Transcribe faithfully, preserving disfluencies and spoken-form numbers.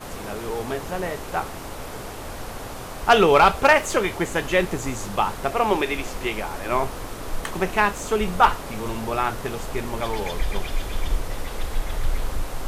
Sì, l'avevo mezza letta. Allora, apprezzo che questa gente si sbatta, però mo me devi spiegare, no? Come cazzo li batti con un volante e lo schermo capovolto?